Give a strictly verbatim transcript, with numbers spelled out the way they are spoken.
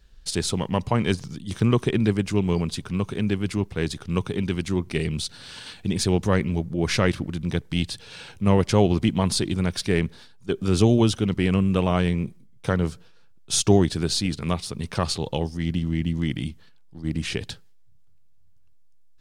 So my, my point is that you can look at individual moments, you can look at individual players, you can look at individual games, and you can say, well, Brighton were, were shite, but we didn't get beat. Norwich, oh, well, they beat Man City the next game. There's always going to be an underlying kind of story to this season, and that's that Newcastle are really, really, really, really shit.